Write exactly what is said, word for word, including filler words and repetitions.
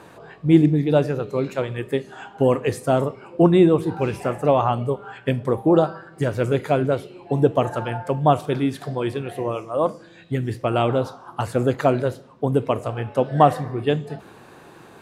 Mil y mil gracias a todo el gabinete por estar unidos y por estar trabajando en procura de hacer de Caldas un departamento más feliz, como dice nuestro gobernador, y en mis palabras, hacer de Caldas un departamento más incluyente.